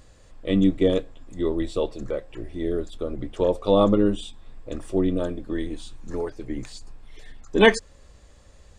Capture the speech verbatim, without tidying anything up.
and you get your resultant vector. Here it's going to be twelve kilometers and forty-nine degrees north of east. The next